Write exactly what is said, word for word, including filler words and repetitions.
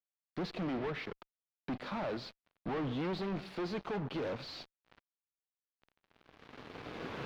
This can be worship because we're using physical gifts